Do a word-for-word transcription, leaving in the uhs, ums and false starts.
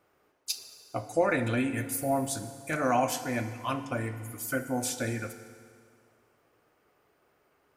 Accordingly, it forms an inter-Austrian enclave of the federal state of